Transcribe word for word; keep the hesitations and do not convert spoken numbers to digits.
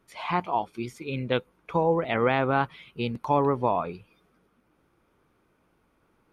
its head office in the Tour area in Courbevoie.